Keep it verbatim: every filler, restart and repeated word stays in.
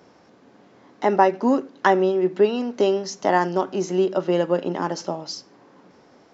and by good I mean we bring in things that are not easily available in other stores